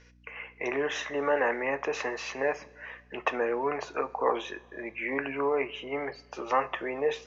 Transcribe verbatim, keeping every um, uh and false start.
Ilul Sliman ɛemya-tas n snat n tmerwin akked deg yulyu agim d tẓa n twinast